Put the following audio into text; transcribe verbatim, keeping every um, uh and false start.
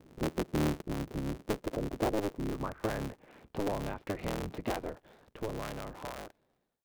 and together with you, my friend, to long after him together, to align our hearts